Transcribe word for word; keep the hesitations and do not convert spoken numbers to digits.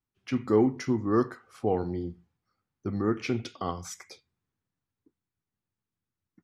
"To go to work for me?" the merchant asked.